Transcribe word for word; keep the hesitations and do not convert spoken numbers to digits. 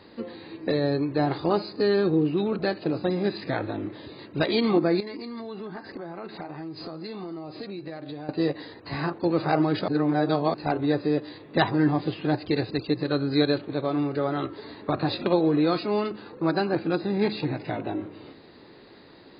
درخواست حضور در کلاس‌های حفظ کردن و این مبین این موضوع هست که به هر حال فرهنگ سازی مناسبی در جهت تحقق فرمایش حضرت آقا تربیت ده میلیون حافظ صورت گرفته که تعداد زیادی از کودکان و نوجوانان با تشویق اولیاشون اومدن در کلاس حفظ شرکت کردن.